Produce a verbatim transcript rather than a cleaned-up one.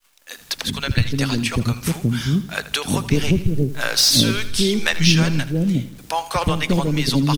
parce qu'on aime la littérature comme vous, euh, de repérer euh, ceux qui, même jeunes, pas encore dans des grandes maisons par